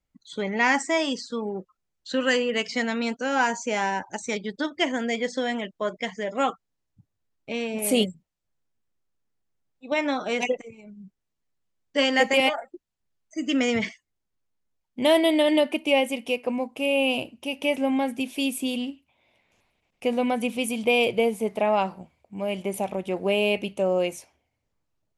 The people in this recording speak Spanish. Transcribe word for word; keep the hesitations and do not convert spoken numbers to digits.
su enlace y su, su redireccionamiento hacia, hacia YouTube, que es donde ellos suben el podcast de rock. Eh, Sí, y bueno, pero, este, te la ¿qué te iba tengo, a- sí, dime, dime. No, no, no, no, que te iba a decir que como que, que, que es lo más difícil, que es lo más difícil de, de ese trabajo, como el desarrollo web y todo eso.